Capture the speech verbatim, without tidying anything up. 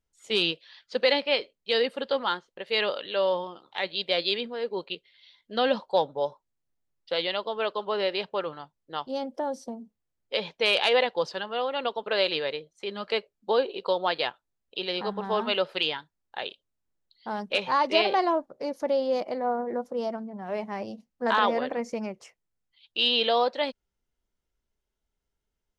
Sí, supieras que yo disfruto más, prefiero los allí, de allí mismo de Cookie, no los combos. O sea, yo no compro combos de diez por uno, no. Y entonces, Este, hay varias cosas. Número uno, no compro delivery, sino que voy y como allá. Y le digo, por favor, me ajá. lo frían ahí. Ok. Ayer me Este, lo, eh, fríe- lo, lo frieron de una vez ahí. Lo ah, trajeron bueno. recién hecho. Y lo otro es